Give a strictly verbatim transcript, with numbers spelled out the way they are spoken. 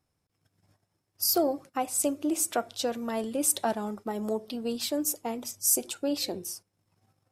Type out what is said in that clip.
So I simply structure my list around my motivations and situations.